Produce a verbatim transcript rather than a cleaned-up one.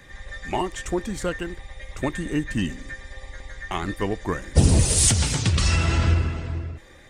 March twenty-second, twenty eighteen. I'm Philip Gray.